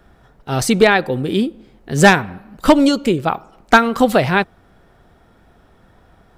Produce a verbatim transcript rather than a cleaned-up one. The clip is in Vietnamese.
uh, xê pê i của Mỹ giảm không như kỳ vọng, tăng không phẩy hai.